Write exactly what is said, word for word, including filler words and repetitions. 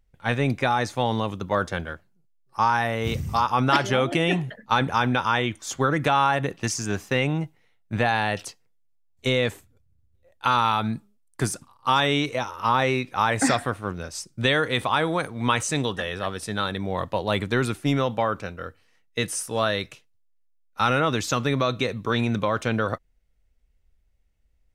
I think guys fall in love with the bartender. I, I I'm not joking. I'm I'm not. I swear to God, this is a thing that if um because I I I suffer from this. There, if I went my single days, obviously not anymore, but like if there's a female bartender, it's like I don't know. There's something about get bringing the bartender